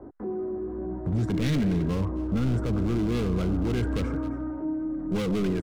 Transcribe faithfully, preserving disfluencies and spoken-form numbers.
It's just a game to me, bro. None of this stuff is really real. Like, what is preference? What really is